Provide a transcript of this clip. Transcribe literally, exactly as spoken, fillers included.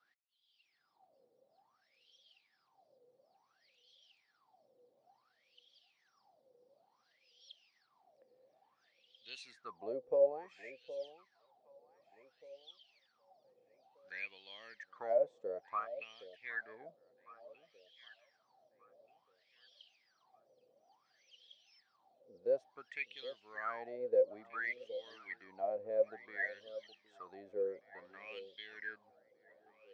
This is the blue Polish. Blue Polish. Blue Polish. They have a large crest or a top knot hairdo. This particular variety that we breed for, we do not have the beard, so these are the non-bearded